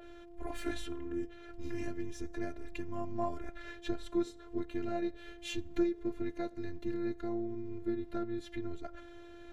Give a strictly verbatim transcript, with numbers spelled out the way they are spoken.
Profesorului nu i-a venit să creadă, chema Maurea și-a scos ochelarii și dă-i pe frecat lentilele ca un veritabil Spinoza.